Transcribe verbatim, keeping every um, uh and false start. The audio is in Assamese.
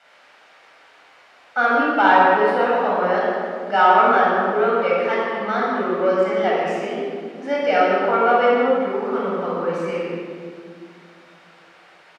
আমি পাৰ্ক যোৱাৰ সময়ত গাঁৱৰ মানুহবোৰক দেখাত ইমান দুৰ্বল যেন লাগিছিল যে তেওঁলোকৰ বাবে মোৰ দুখ অনুভৱ হৈছিল।